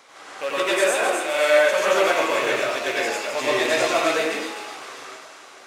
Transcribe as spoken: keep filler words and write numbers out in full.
To ঠিক আছে ছোট ছোট কথা বলতে ঠিক আছে। ওকে নেক্সট আমরা দেখি